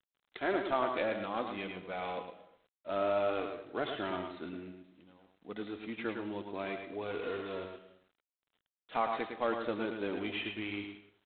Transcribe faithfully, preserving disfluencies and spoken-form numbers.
kind of talked ad nauseum about uh, restaurants and, you know, what does the future of them look like? What are the toxic parts of it that we should be